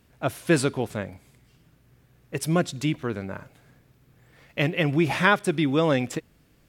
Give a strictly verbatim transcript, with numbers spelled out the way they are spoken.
a physical thing. It's much deeper than that. And, and we have to be willing to